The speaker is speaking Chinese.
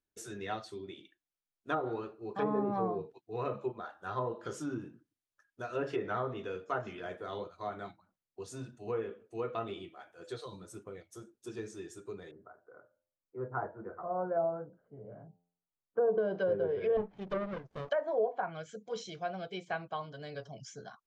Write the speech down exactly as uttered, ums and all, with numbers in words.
事你要处理。那我我可以跟你说我、哦、我很不满，然后可是那而且然后你的伴侣来找我的话，那我我是不会不会帮你隐瞒的，就算我们是朋友，这这件事也是不能隐瞒的，因为他也是个好。哦，了解。对对对 对, 对, 对，因为都很熟，但是我反而是不喜欢那个第三方的那个同事啊。